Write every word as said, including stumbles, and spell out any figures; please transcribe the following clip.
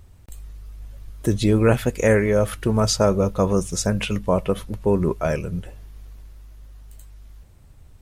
The geographic area of Tumasaga covers the central part of Upolu Island.